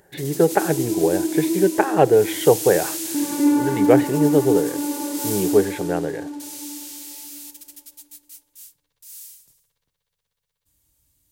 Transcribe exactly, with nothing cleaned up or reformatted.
是一个大帝国呀，这是一个大的社会啊，这里边形形色色的人，你会是什么样的人？